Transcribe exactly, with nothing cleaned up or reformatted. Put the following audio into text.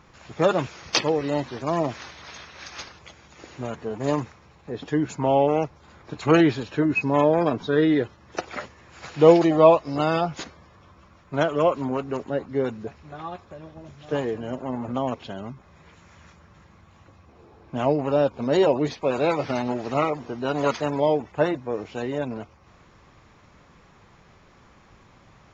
You cut them forty inches long. But uh, them is too small. The trees is too small. And see, uh, Dodie rotten now. And that rotten wood don't make good knots. They don't want them stay. They don't want them with knots in them. Now over there at the mill, we split everything over there, but it doesn't got them logs paid for, see, and